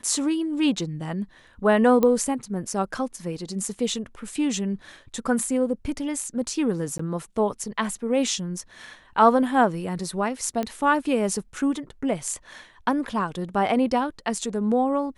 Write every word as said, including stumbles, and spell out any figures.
serene region, then, where noble sentiments are cultivated in sufficient profusion to conceal the pitiless materialism of thoughts and aspirations, Alvan Hervey and his wife spent five years of prudent bliss, unclouded by any doubt as to the moral